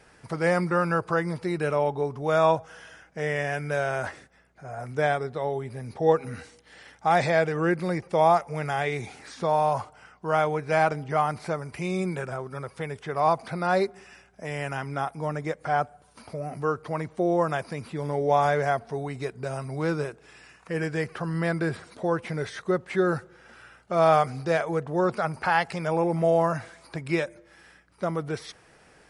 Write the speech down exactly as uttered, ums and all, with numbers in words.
For them during their pregnancy, that all goes well, and uh, uh, that is always important. I had originally thought when I saw where I was at in John seventeen that I was going to finish it off tonight, and I'm not going to get past verse twenty-four, and I think you'll know why after we get done with it. It is a tremendous portion of Scripture um, that was worth unpacking a little more to get some of this